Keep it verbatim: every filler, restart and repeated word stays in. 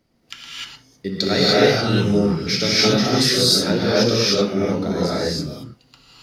In drei eigenen Wohnungen stand anschließend eine Hauptstadt Burgeisen.